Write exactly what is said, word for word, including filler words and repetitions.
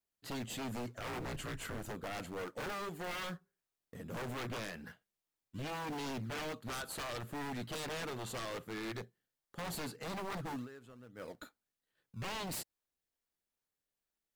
teach you the elementary truth of God's word over and over again. You need milk, not solid food. You can't handle the solid food. Paul says anyone who lives on the milk, being